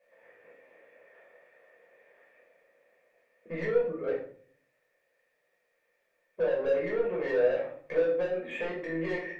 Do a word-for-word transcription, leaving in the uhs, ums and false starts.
İyi oldu be. Vallahi iyi oldu ya. Biraz ben şey bilgi